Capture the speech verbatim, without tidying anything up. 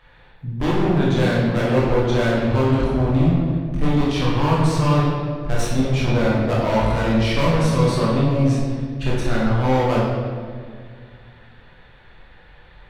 بدون جنگ و یا با جنگ‌های خونی طی چهار سال تسلیم شدند و آخرین شاه ساسانی نیز که تنها و